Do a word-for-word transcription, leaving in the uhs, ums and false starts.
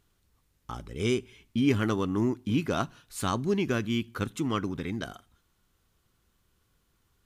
ಆದರೆ ಈ ಹಣವನ್ನು ಈಗ ಸಾಬೂನಿಗಾಗಿ ಖರ್ಚು ಮಾಡುವುದರಿಂದ